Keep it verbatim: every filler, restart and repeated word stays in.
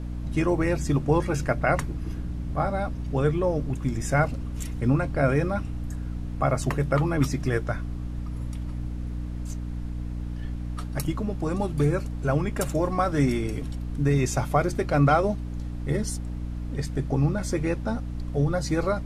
quiero ver si lo puedo rescatar para poderlo utilizar en una cadena para sujetar una bicicleta. Aquí, como podemos ver, la única forma de, de zafar este candado es este, con una cegueta o una sierra